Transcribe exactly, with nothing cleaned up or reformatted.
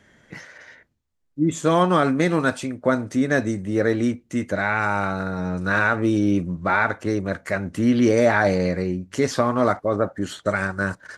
Ci sono almeno una cinquantina di, di relitti tra navi, barche mercantili e aerei, che sono la cosa più strana.